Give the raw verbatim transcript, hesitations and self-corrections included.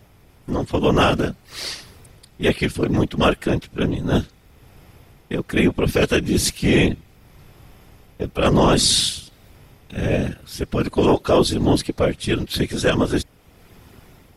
não falou nada. E aquilo foi muito marcante para mim, né? Eu creio, o profeta disse que é para nós, é, você pode colocar os irmãos que partiram, se você quiser, mas